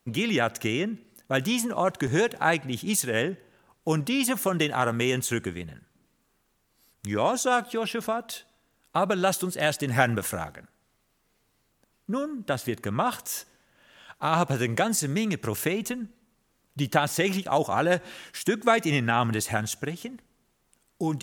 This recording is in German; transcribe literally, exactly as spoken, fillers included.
Gilead gehen, weil diesen Ort gehört eigentlich Israel, und diese von den Aramäern zurückgewinnen. Ja, sagt Josaphat, aber lasst uns erst den Herrn befragen. Nun, das wird gemacht. Ahab hat eine ganze Menge Propheten, die tatsächlich auch alle ein Stück weit in den Namen des Herrn sprechen. Und